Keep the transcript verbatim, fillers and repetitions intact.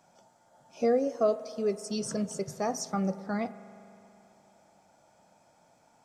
Harry hoped he would see some success from the current